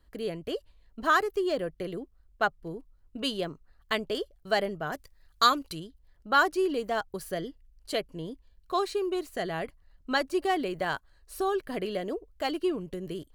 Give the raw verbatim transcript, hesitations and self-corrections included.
క్రి అంటే భారతీయ రొట్టెలు, పప్పు, బియ్యం అంటే వరన్ భాత్, ఆమ్టి, భాజి లేదా ఉసల్, చట్నీ, కోషిమ్బీర్ సలాడ్, మజ్జిగ లేదా సోల్ కఢిలను కలిగి ఉంటుంది.